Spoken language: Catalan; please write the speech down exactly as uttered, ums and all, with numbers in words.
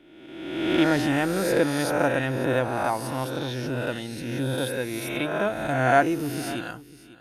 Imaginem-nos que només pretenem poder votar als nostres ajuntaments i juntes de districte en horari d'oficina.